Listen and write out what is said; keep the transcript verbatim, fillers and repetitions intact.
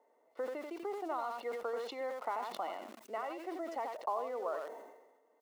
For fifty percent off your first year of Crash Plan, now you can protect all your work.